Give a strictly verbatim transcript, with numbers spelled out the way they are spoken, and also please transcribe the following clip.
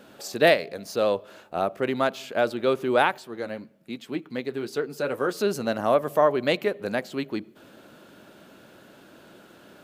today. And so uh, pretty much as we go through Acts, we're going to each week make it through a certain set of verses, and then however far we make it, the next week we